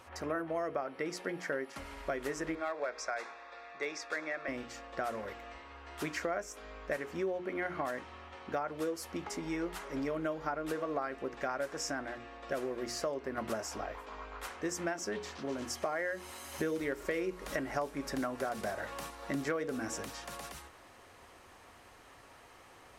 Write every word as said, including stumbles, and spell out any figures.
to learn more about Dayspring Church by visiting our website, dayspring m h dot org. We trust that if you open your heart, God will speak to you and you'll know how to live a life with God at the center that will result in a blessed life. This message will inspire, build your faith, and help you to know God better. Enjoy the message.